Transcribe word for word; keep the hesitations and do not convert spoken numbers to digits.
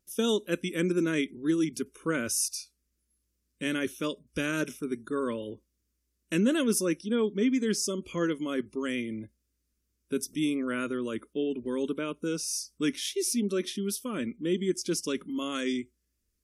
felt at the end of the night really depressed, and I felt bad for the girl. And then I was like, you know, maybe there's some part of my brain that's being rather, like, old world about this. Like, she seemed like she was fine. Maybe it's just, like, my